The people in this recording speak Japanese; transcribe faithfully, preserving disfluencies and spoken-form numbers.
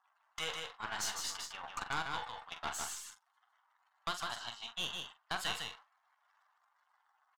で話をしてみようかなと思います。まずはじめに、なぜ